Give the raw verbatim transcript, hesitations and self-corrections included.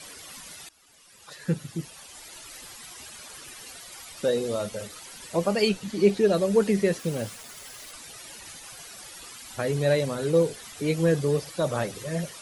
सही बात है। और पता है एक एक चीज बताता हूँ वो टीसीएस की मैं, भाई मेरा ये मान लो एक मेरे दोस्त का भाई है,